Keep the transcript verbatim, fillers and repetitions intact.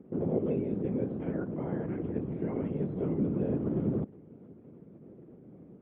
probably using the center fire, and I'm just showing you some of this.